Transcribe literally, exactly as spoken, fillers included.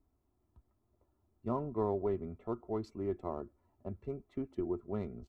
Young girl waving turquoise leotard and pink tutu with wings.